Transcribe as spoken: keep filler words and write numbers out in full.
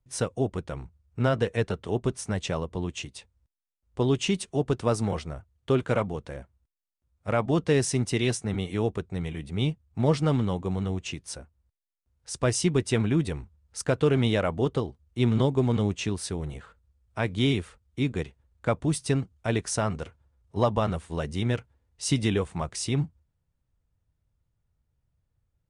С опытом. Надо этот опыт сначала получить. Получить опыт возможно, только работая. Работая с интересными и опытными людьми, можно многому научиться. Спасибо тем людям, с которыми я работал, и многому научился у них. Агеев Игорь, Капустин Александр, Лобанов Владимир, Сиделев Максим,